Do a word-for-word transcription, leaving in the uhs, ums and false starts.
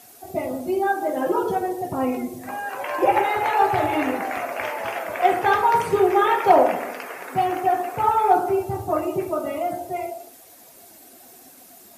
perdidas de la lucha en este país. Y en eso lo tenemos. Estamos sumando desde todos los tintes políticos de este